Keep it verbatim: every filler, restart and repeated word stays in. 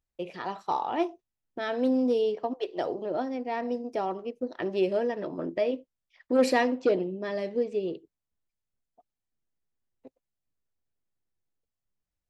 thì khá là khó đấy. Mà mình thì không biết nấu nữa nên ra mình chọn cái phương án dễ hơn là nấu món Tây, vừa sang chảnh mà lại vừa dễ.